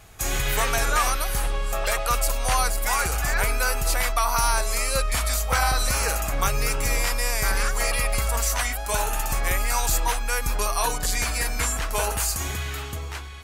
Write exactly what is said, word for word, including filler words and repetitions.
From Atlanta, back up to Marsville. Ain't nothing changed about how I live, this just where I live. My nigga in there and he with it, he from Shreveport. And he don't smoke nothing but O G and Newports.